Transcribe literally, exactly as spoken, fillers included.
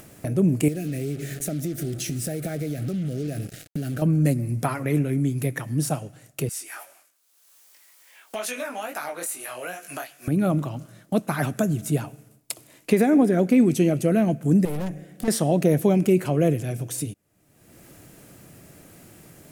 人都唔記得你，甚至乎全世界嘅人都冇人能夠明白你裏面嘅感受嘅時候。話說咧，我喺大學嘅時候咧，唔係唔應該咁講。我大學畢業之後，其實咧我就有機會進入咗咧我本地咧一所嘅福音機構咧嚟到去服侍。